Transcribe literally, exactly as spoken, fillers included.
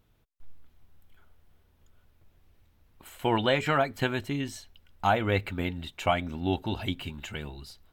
For leisure activities, I recommend trying the local hiking trails.